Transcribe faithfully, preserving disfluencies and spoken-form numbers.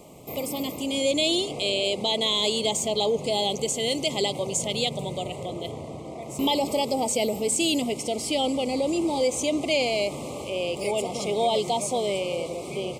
Personas tiene D N I, eh, van a ir a hacer la búsqueda de antecedentes a la comisaría como corresponde. Malos tratos hacia los vecinos, extorsión, bueno, lo mismo de siempre, eh, que bueno, llegó al caso de, de